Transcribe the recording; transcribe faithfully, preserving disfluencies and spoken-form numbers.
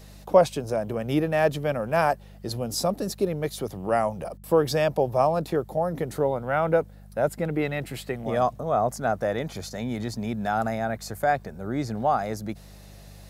Questions on do I need an adjuvant or not is when something's getting mixed with Roundup. For example, volunteer corn control and Roundup, that's going to be an interesting one. You know, well, it's not that interesting. You just need non-ionic surfactant. The reason why is because